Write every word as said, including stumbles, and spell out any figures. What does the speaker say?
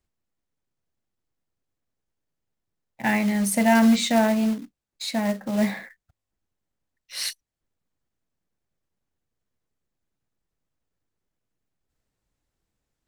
Aynen Selami Şahin şarkılı.